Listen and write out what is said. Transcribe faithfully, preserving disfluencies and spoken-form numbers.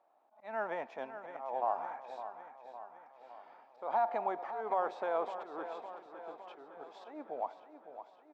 intervention in our lives. So how can we prove ourselves to, re- to receive one?